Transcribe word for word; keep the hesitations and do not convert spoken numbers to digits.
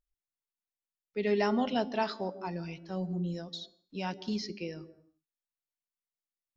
Pero el amor la trajo a los Estados Unidos y aquí se quedó.